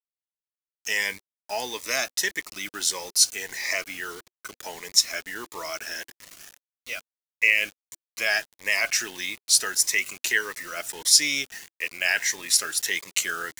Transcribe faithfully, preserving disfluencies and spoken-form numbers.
And all of that typically results in heavier components, heavier broadhead. Yeah. And that naturally starts taking care of your F O C. It naturally starts taking care of